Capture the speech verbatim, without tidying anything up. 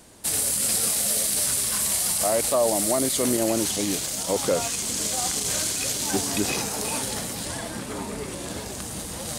All right, tall one. One is for me and one is for you. Okay. This, this.